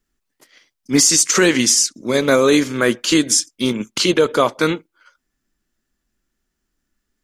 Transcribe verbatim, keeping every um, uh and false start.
Missus Travis, when I leave my kids in kindergarten,